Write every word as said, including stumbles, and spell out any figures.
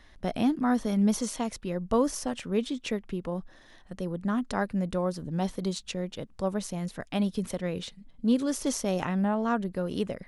But Aunt Martha and Missus Saxby are both such rigid church people that they would not darken the doors of the Methodist Church at Plover Sands for any consideration. Needless to say, I am not allowed to go either.